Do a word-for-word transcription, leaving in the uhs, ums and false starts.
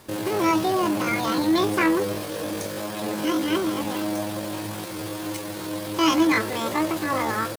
cái đạo dạy em bé xong á, hái hái hái. Cái này mới ngọt nè, có cái sau là ngọt.